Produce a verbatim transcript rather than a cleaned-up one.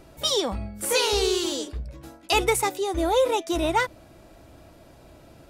¡Pío! ¡Sí! El desafío de hoy requerirá